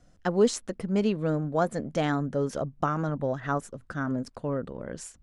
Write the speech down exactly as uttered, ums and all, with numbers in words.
I wish the committee room wasn't down those abominable House of Commons corridors.